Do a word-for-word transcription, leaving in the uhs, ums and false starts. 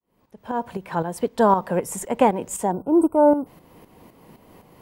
The purpley colour is a bit darker. It's again, it's um, indigo,